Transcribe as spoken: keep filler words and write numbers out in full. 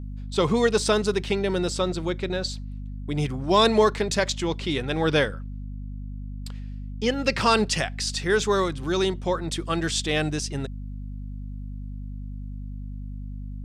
So who are the sons of the kingdom and the sons of wickedness? We need one more contextual key, and then we're there. In the context, here's where it's really important to understand this in the